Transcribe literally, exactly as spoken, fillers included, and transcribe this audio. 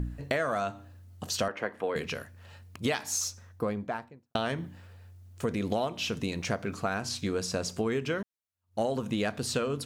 era of Star Trek Voyager. Yes, going back in time for the launch of the Intrepid-class U S S Voyager, all of the episodes